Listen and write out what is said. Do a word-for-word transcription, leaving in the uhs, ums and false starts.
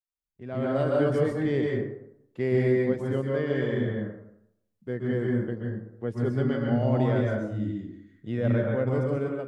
Y la verdad, yo sé que, que en cuestión de, de, que- de- de- cuestión de memorias y, y de recuerdos, tú eres la